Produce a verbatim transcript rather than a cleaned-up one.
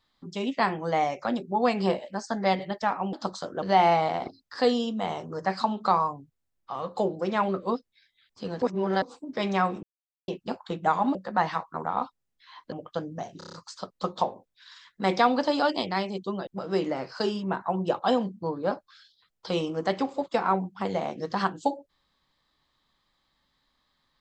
chí rằng là có những mối quan hệ nó sinh ra để nó cho ông thật sự là, là khi mà người ta không còn ở cùng với nhau nữa thì người ta luôn là cho nhau những đẹp nhất, thì đó một cái bài học nào đó là một tình bạn thực, thực thụ. Mà trong cái thế giới ngày nay thì tôi nghĩ bởi vì là khi mà ông giỏi hơn một người á thì người ta chúc phúc cho ông hay là người ta hạnh phúc